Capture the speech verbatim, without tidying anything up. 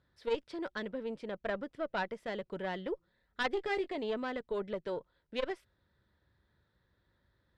స్వేచ్ఛను అనుభవించిన ప్రభుత్వ పాఠశాల కుర్రాళ్ళు అధికారిక నియమాల కోడ్లతో వ్యవస్థ